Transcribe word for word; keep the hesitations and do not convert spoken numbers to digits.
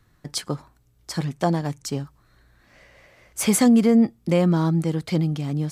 마치고 저를 떠나갔지요. 세상 일은 내 마음대로 되는 게 아니었습니다.